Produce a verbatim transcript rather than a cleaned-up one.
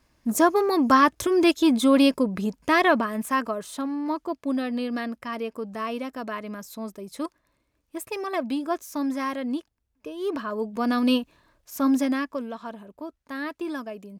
जब म बाथरुमदेखि जोडिएको भित्ता र भान्साघरसम्मको पुनर्निर्माण कार्यको दायराका बारेमा सोच्दैछु, यसले मलाई विगत सम्झाएर निकै भावुक बनाउने सम्झनाको लहरहरूको ताँती लगाइदिन्छ।